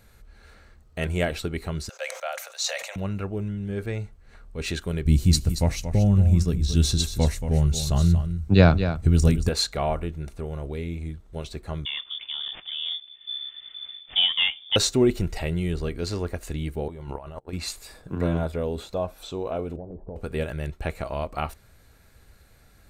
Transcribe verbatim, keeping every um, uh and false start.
and he actually becomes the big bad for the second Wonder Woman movie, which is going to be he's the firstborn. He's like Zeus's firstborn son. Yeah, yeah. Who was like discarded and thrown away. Who wants to come. The story continues. Like this is like a three volume run at least. Mm. Brian Azzarello's stuff. So I would want to stop it there and then pick it up after.